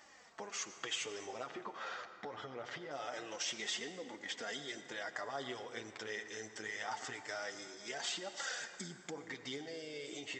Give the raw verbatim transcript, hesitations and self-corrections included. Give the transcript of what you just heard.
por su peso demográfico, por geografía lo sigue siendo porque está ahí entre a caballo entre, entre África y Asia, y porque tiene